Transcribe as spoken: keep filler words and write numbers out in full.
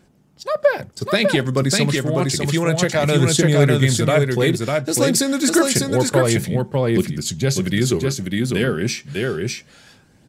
It's not bad. So not thank bad. you everybody so, so much for watching. So if you want to check out other simulator games that I've played, there's links in the description. Or probably if the suggested videos over there-ish, there-ish.